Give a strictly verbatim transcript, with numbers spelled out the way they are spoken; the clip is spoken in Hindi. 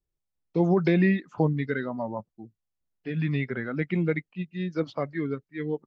तो वो डेली फोन नहीं करेगा माँ बाप को, डेली नहीं करेगा। लेकिन लड़की की जब शादी हो जाती है वो